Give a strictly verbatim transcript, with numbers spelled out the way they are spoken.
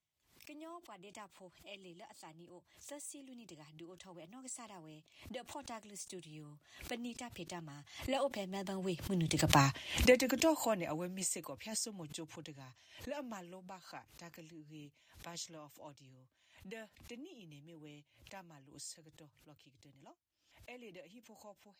ကညောပွားဒေတာဖိုအဲလီလအစာနီအိုစစီလူနီတကဒူအိုထော်ဝဲနော်ကစားတာဝဲ The Portaglu Studio ပနီတာဖေတာမှာလက်အုပ်ဖဲမဲဘန်ဝေမှုနုတကပါဒေတကတော့ခေါ်နေအဝဲမစ်စစ်ကိုဖျက်ဆုမချိုဖို့တကလက်အမလောဘခတာကလူကြီး Bachelor of Audio The တနီနေမြဝဲတာမလို့စကတော့ Lucky တဲ့နော်အဲ့လေဒဟီဖိုခေါဖိုဟ